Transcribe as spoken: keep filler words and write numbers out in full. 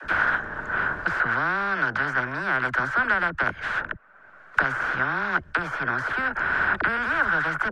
Souvent, nos deux amis allaient ensemble à la pêche. Patient et silencieux, le lièvre restait